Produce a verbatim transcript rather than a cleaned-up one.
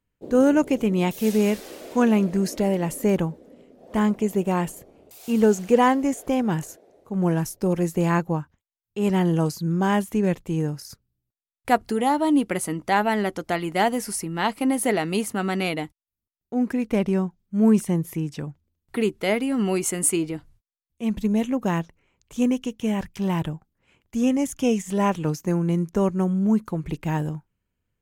todo lo que tenía que ver con la industria del acero, tanques de gas y los grandes temas como las torres de agua eran los más divertidos. Capturaban y presentaban la totalidad de sus imágenes de la misma manera. Un criterio muy sencillo. Criterio muy sencillo. En primer lugar, tiene que quedar claro. Tienes que aislarlos de un entorno muy complicado.